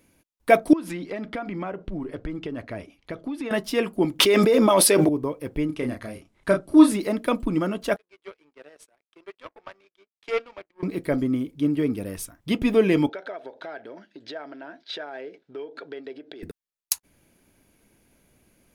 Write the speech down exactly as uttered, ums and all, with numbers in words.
Kakuzi en kambi mar pur e piny Kenya kae. Kakuzi en achiel kuom kembe ma osebudho e piny Kenya kae. Kakuzi en kampuni manochak gi jo Ingereza kendo jogo manigi keno maduong' e kambini gin jo Ingereza. Gipidho olemo kaka avocado, jamna, chae, dhok bende gipidho.